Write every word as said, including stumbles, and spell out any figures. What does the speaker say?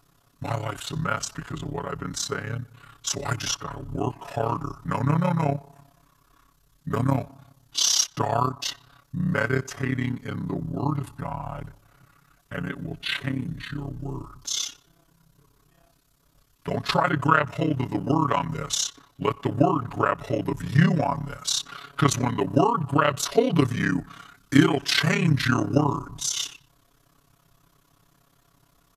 My life's a mess because of what I've been saying, so I just gotta work harder. No, no, no, no. No, no. Start meditating in the Word of God, and it will change your words. Don't try to grab hold of the Word on this. Let the Word grab hold of you on this. Because when the Word grabs hold of you, it'll change your words.